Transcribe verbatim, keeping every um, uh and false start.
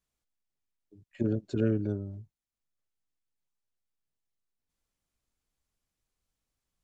Görüntüler bile.